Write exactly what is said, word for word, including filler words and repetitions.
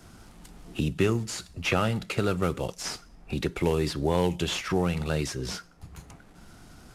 He builds giant killer robots. He deploys world-destroying lasers.